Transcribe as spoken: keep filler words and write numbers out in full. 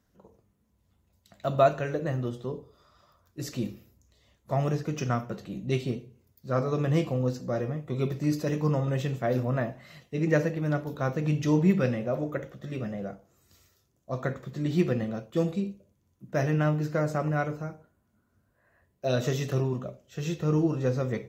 अब बात कर लेते हैं दोस्तों इसकी कांग्रेस के चुनाव पथ की। देखिए ज़्यादा तो मैं नहीं कहूँगा इस बारे में क्योंकि अभी तीस तारीख को नॉमिनेशन फाइल होना है, लेकिन जैसा कि मैंने आपको कहा था कि जो भी बनेगा वो कठपुतली बनेगा और कठपुतली ही बनेगा, क्योंकि पहले नाम किसका सामने आ रहा था, शशि थरूर का। शशि थरूर जैसा व्यक्ति